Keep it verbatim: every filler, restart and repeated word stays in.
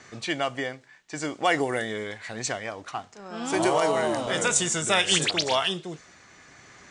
你去那边，就是外国人也很想要看，所以就外国人。哎，这其实在印度啊，印度。